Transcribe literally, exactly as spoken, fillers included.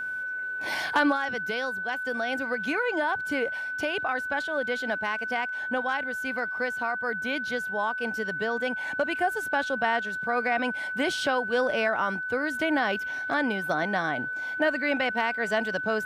I'm live at Dale's Weston Lanes, where we're gearing up to tape our special edition of Pack Attack. Now, wide receiver Chris Harper did just walk into the building, but because of Special Badgers programming, this show will air on Thursday night on Newsline nine. Now, the Green Bay Packers enter the post